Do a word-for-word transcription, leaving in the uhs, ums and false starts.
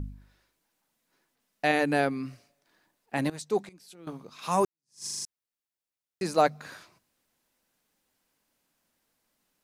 And um, and he was talking through how he's like